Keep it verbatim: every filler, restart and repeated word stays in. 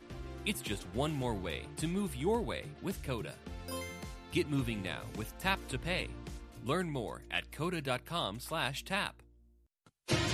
It's just one more way to move your way with Coda. Get moving now with Tap to Pay. Learn more at coda dot com slash tap.